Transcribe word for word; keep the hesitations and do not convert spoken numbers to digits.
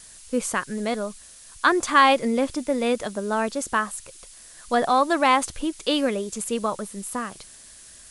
who sat in the middle, untied and lifted the lid of the largest basket, while all the rest peeped eagerly to see what was inside.